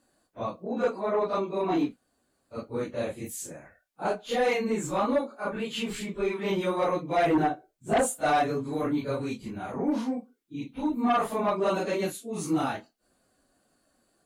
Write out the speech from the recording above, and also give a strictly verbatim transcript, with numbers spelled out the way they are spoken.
покуда к воротам дома не какой-то офицер. Отчаянный звонок, обличивший появление у ворот барина, заставил дворника выйти наружу, и тут Марфа могла наконец узнать,